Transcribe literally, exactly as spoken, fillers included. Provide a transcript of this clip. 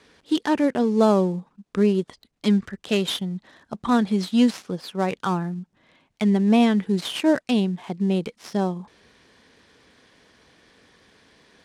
He uttered a low, breathed imprecation upon his useless right arm, and the man whose sure aim had made it so.